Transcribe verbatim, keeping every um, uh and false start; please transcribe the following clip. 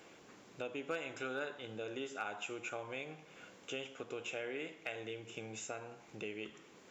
The people included in the list are Chew Chor Meng, James Puthucheary and Lim Kim San David.